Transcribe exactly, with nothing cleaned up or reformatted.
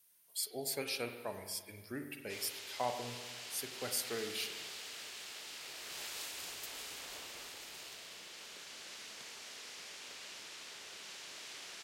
also show promise in root-based carbon sequestration.